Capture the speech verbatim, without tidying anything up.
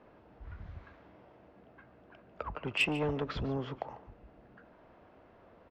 включи яндекс музыку